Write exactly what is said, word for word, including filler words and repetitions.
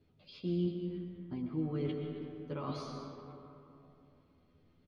Hi mae'n hwyr dros.